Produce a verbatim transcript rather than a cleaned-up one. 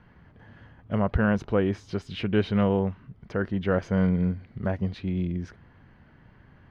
at my parents' place. Just a traditional turkey dressing, mac and cheese,